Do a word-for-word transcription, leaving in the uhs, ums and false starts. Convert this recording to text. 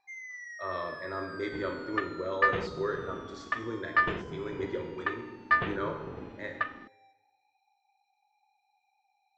um, and I'm maybe I'm doing well in a sport and I'm just feeling that good feeling. Maybe I'm winning, you know, and